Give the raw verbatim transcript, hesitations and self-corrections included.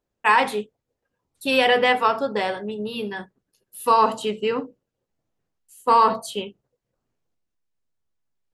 Frade, que era devoto dela. Menina, forte, viu? Forte.